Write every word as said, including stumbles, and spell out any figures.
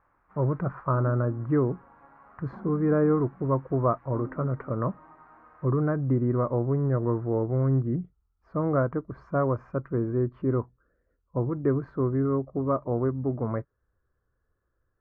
obutafaanana jjo tusuubirayo olukubakuba olutonotono olunaddirirwa obunnyogovu obungi so ng'ate ku ssaawa ssatu ez'ekiro obudde busuubirwa okuba obw'ebbugumu.